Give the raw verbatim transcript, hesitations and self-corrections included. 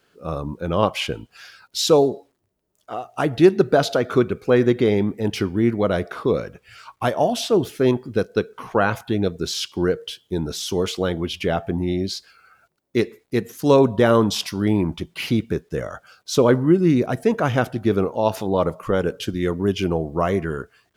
um, an option. So uh, I did the best I could to play the game and to read what I could. I also think that the crafting of the script in the source language Japanese, it it flowed downstream to keep it there. So I really, I think I have to give an awful lot of credit to the original writer